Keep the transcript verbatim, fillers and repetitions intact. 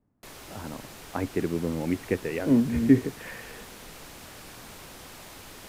あの空いてる部分を見つけてやるっていう、うんうん